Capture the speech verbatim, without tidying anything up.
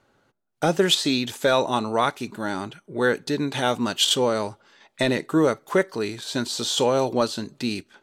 Other seed fell on rocky ground where it didn't have much soil, and it grew up quickly since the soil wasn't deep.